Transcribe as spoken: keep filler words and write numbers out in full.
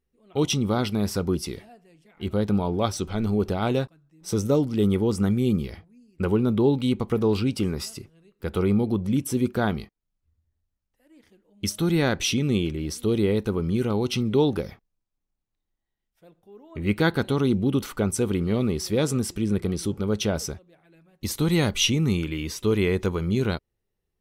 Очень важное событие. И поэтому Аллах Субханаху ва Тааля создал для него знамения, довольно долгие по продолжительности, которые могут длиться веками. История общины или история этого мира очень долгая. Века, которые будут в конце времен и связаны с признаками судного часа. История общины или история этого мира